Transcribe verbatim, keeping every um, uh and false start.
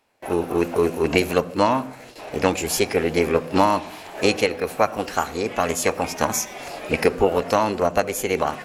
au, au, au développement. Et donc je sais que le développement est quelquefois contrarié par les circonstances, mais que pour autant on ne doit pas baisser les bras.